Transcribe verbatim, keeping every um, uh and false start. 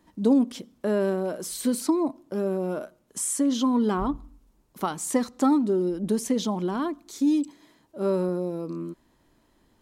Donc, euh, ce sont euh, ces gens-là, enfin certains de, de ces gens-là qui, euh,